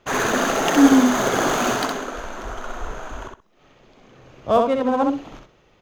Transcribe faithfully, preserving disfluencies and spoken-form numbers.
Oke teman-teman,